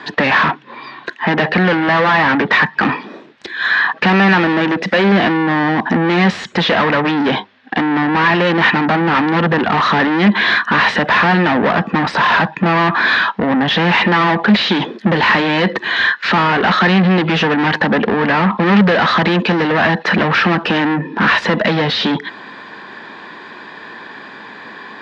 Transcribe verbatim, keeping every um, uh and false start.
مرتاحة. هذا كله اللاوعي عم بيتحكم. كمان من اللي تبين انه الناس بتجي اولوية، انه ما عليه نحن نضلنا عم نرضي الاخرين على حساب حالنا ووقتنا وصحتنا ونجاحنا وكل شيء بالحياة. فالاخرين هن بيجوا بالمرتبة الاولى، ونرضي الاخرين كل الوقت لو شو ما كان على حساب اي شيء.